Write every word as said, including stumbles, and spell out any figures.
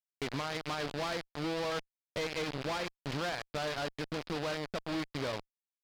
My my wife wore a, a white dress. I, I just went to a wedding a couple weeks ago.